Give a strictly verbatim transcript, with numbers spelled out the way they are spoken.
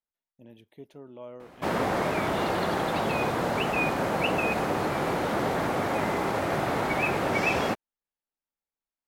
an educator, lawyer, and